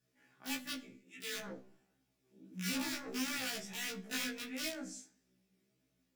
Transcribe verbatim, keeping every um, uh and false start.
I think, you know, you don't realize how important it is.